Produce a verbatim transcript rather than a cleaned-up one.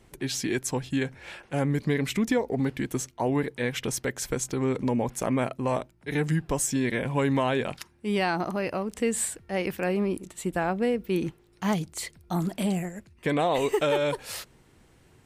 ist sie jetzt auch hier äh, mit mir im Studio und wir tun das allererste Specs Festival nochmal zusammen la Revue passieren. Hoi Maja. Ja, hoi Otis. Hey, ich freue mich, dass ich da bin bei Eid on Air. Genau. Äh,